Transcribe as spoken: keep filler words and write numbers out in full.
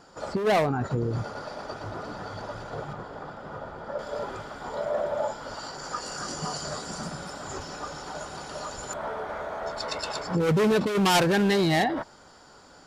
सीधा होना चाहिए। बॉडी में कोई मार्जिन नहीं है।